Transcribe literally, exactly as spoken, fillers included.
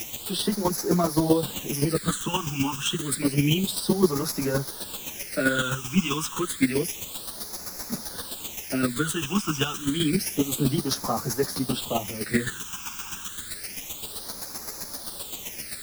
wir schicken uns immer so, in jeder Pastorenhumor, wir schicken uns mal so Memes zu, so lustige äh, Videos, Kurzvideos. Äh, wenn du nicht wusstest, ja, Memes, das ist eine Liebessprache, Sex-Liebessprache, okay.